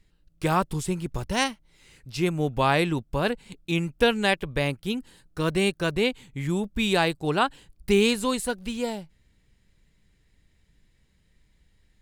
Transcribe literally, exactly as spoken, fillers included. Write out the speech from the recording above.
क्या तुसें गी पता ऐ जे मोबाइल उप्पर इंटरनैट्ट बैंकिंग कदें-कदें यूपीआई कोला तेज होई सकदी ऐ?